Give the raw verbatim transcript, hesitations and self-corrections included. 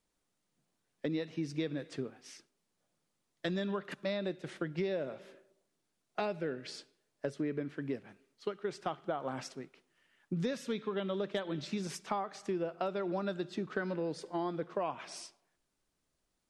And yet he's given it to us. And then we're commanded to forgive others as we have been forgiven. That's what Chris talked about last week. This week we're going to look at when Jesus talks to the other, one of the two criminals on the cross.